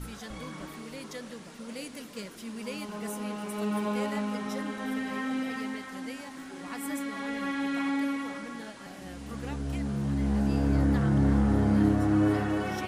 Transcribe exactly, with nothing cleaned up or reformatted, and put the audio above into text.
في جندوبة، في ولاية جندوبة، في ولاية الكاف، في ولاية قصرين خاصة في الدالة تجندوا في الأيامات هذيا وعززنا وعملنا قطاع وعملنا بروجرام كامل.